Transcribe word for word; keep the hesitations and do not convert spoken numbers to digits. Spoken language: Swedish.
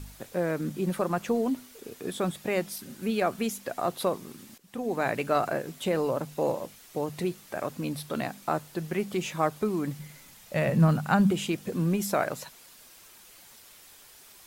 um, information som spreds via visst alltså trovärdiga källor på, på Twitter åtminstone, att British Harpoon, eh, någon anti-ship missiles,